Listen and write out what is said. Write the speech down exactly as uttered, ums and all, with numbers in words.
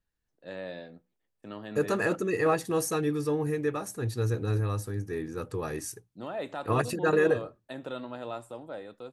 É, se não Eu render, também, eu também, eu acho que nossos amigos vão render bastante nas, nas relações deles atuais. não é? E tá Eu acho todo que a galera. mundo entrando numa relação, velho. Eu tô